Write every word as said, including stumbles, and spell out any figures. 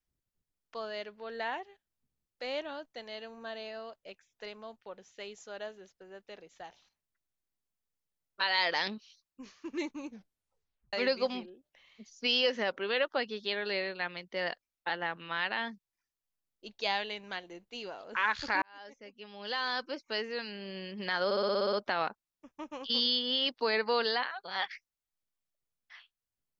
Poder volar, pero tener un mareo extremo por seis horas después de aterrizar. Pararán. Pero como, sí, o sea, primero porque quiero leer la mente a, a la Mara. Y que hablen mal de ti, vamos. Ajá, o sea, que mulada, pues parece un nadota, va. Y poder volar, va.